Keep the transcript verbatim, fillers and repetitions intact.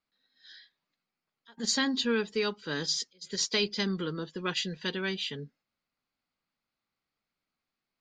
At the center of the obverse is the state emblem of the Russian Federation.